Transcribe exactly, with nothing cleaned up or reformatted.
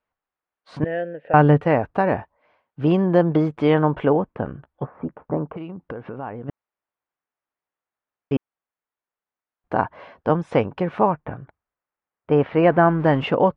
Snön faller tätare, vinden biter genom plåten och sikten krymper för varje minut. De sänker farten. Det är fredagen den tjugoåttonde